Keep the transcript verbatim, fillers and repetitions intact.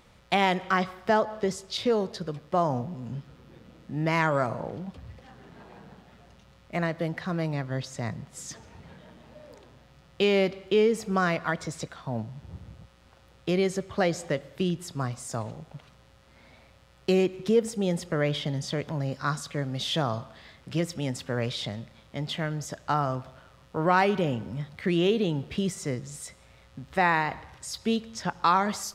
And I felt this chill to the bone, marrow. And I've been coming ever since. It is my artistic home. It is a place that feeds my soul. It gives me inspiration, and certainly Oscar Micheaux gives me inspiration in terms of writing, creating pieces that speak to our